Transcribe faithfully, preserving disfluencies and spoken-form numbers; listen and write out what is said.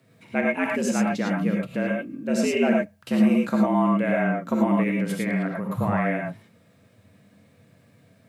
like act as an adjunct. Uh, does he like can he command uh, command the industry and like require